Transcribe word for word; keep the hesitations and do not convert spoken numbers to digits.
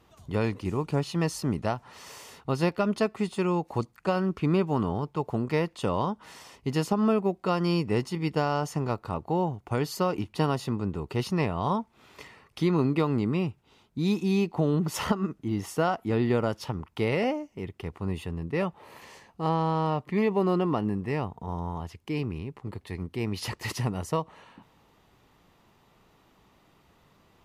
열기로 결심했습니다. 어제 깜짝 퀴즈로 곳간 비밀번호 또 공개했죠. 이제 선물 곳간이 내 집이다 생각하고 벌써 입장하신 분도 계시네요. 김은경님이 이이공삼일사 열려라 참깨 이렇게 보내주셨는데요. 아, 비밀번호는 맞는데요. 어, 아직 게임이, 본격적인 게임이 시작되지 않아서